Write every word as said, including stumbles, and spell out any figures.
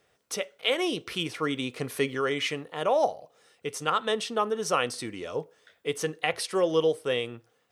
to any P three D configuration at all. It's not mentioned on the Design Studio. It's an extra little thing